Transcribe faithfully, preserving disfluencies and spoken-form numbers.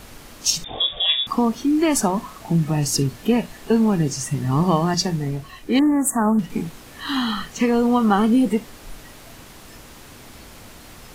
더 힘내서 공부할 수 있게 응원해주세요 하셨네요. 일사오님 제가 응원 많이 해드